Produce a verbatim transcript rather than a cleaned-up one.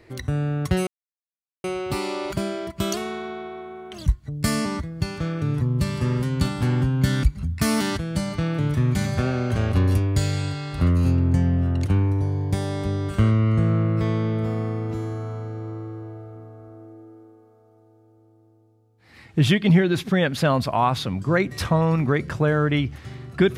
As you can hear, this preamp sounds awesome. Great tone, great clarity, good